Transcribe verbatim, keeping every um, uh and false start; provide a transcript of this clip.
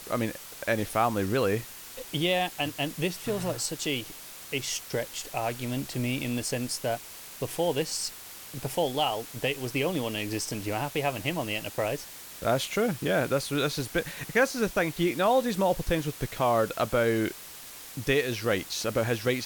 I mean, any family really. Yeah, and, and this feels like such a a stretched argument to me, in the sense that before this, before Lal, they was the only one in existence. You're happy having him on the Enterprise. That's true. Yeah, that's this is bit. I guess this is the thing. He acknowledges multiple times with Picard about Data's rights, about his rights